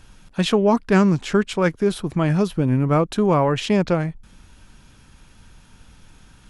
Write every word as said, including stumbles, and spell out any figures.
I shall walk down the church like this with my husband in about two hours, shan't I?